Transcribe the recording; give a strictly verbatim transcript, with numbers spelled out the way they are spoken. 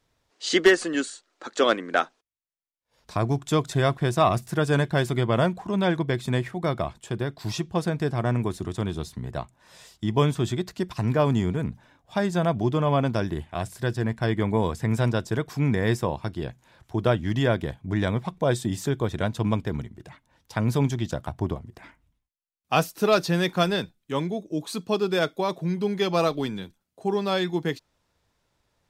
씨비에스 뉴스 박정환입니다. 다국적 제약회사 아스트라제네카에서 개발한 코로나십구 백신의 효과가 최대 구십 퍼센트에 달하는 것으로 전해졌습니다. 이번 소식이 특히 반가운 이유는 화이자나 모더나와는 달리 아스트라제네카의 경우 생산 자체를 국내에서 하기에 보다 유리하게 물량을 확보할 수 있을 것이란 전망 때문입니다. 장성주 기자가 보도합니다. 아스트라제네카는 영국 옥스퍼드 대학과 공동 개발하고 있는 코로나십구 백신